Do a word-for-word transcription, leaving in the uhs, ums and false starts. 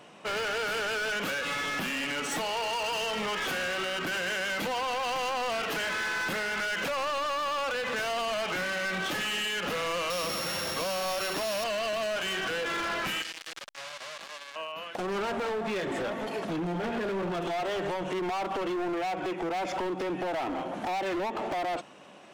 Din somnul cel de moarte, în care te adânciră barbarii de... Onorată audiență, în momentele următoare vom fi martorii unui act de curaj contemporan. Are loc para...